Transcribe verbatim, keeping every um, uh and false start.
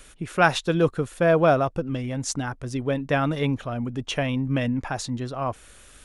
He flashed a look of farewell up at me and Snap as he went down the incline with the chained men passengers off.